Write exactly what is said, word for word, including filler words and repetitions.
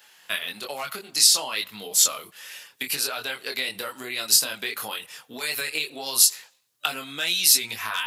And, or I couldn't decide more so, because I don't, again, don't really understand Bitcoin, whether it was an amazing hack